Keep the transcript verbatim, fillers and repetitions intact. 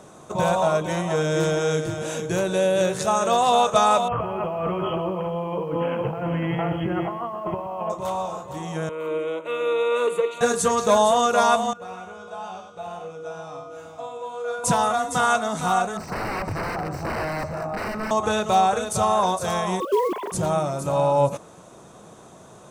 علی یک دل خرابم خدا رو شکر همیشه آبادیه ذکر تو دارم تن من هر ببر تا ای طلا